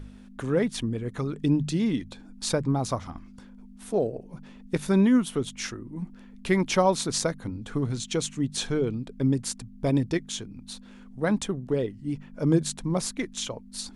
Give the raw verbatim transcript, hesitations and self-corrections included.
"Great miracle indeed," said Mazarin, "for, if the news was true, King Charles the Second, who has just returned amidst benedictions, went away amidst musket shots.